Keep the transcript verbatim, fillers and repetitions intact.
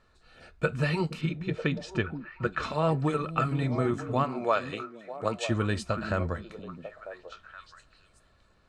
But then keep your feet still. The car will only move one way once you release that handbrake.